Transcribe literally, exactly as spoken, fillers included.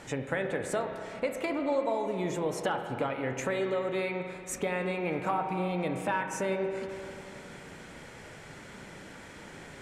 printer. So it's capable of all the usual stuff. You got your tray loading, scanning and copying and faxing.